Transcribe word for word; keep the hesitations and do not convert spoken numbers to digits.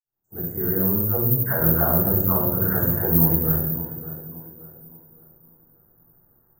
materialism and about himself as an enabler.